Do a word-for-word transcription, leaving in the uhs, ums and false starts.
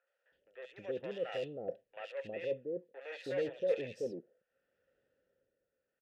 দেৱী সন্ন্যাস মাধৱদেৱ ঊনৈছশ ঊনচল্লিছ